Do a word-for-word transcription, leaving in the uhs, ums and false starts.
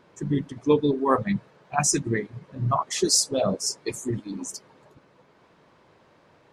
contribute to global warming, acid rain, and noxious smells if released.